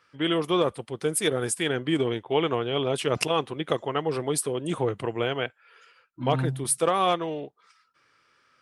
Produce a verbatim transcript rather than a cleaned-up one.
bili još dodatno potencirani s tim Embiidovim kolinom, jel? Znači Atlantu nikako ne možemo isto od njihove probleme maknuti u stranu.